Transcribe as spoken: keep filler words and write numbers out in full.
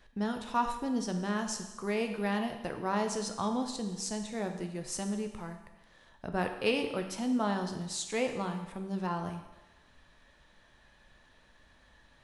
Mount Hoffman is a mass of gray granite that rises almost in the center of the Yosemite Park, about eight or ten miles in a straight line from the valley.